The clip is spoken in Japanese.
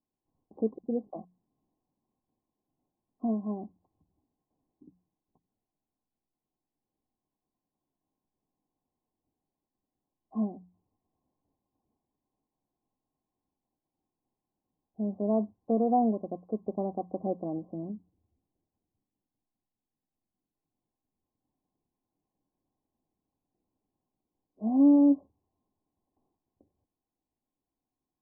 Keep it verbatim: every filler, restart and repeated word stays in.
定期ですか？はいはい。はい。えー、ドラ、泥団子とか作ってこなかったタイプなんですね。えー、